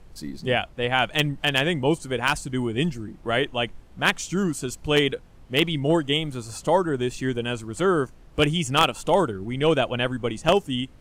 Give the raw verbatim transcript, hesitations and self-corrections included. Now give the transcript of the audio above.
season. Yeah, they have. And and I think most of it has to do with injury, right? Like, Max Strus has played maybe more games as a starter this year than as a reserve, but he's not a starter. We know that when everybody's healthy,